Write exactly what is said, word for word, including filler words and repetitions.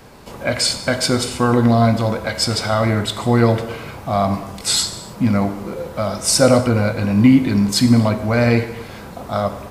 Ex excess furling lines, all the excess halyards coiled, um, you know, uh, set up in a, in a neat and seaman-like way. Uh,